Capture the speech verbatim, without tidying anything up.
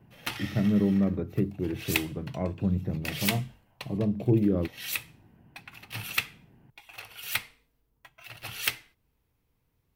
İtemler onlar da tek böyle şey oradan. Artı on itemler falan. Adam koyuyor abi.